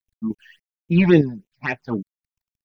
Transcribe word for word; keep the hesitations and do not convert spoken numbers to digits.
to even have to